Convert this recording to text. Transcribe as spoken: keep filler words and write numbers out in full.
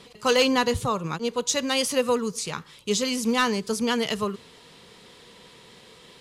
kolejna reforma. Niepotrzebna jest rewolucja. Jeżeli zmiany, to zmiany ewolucyjne.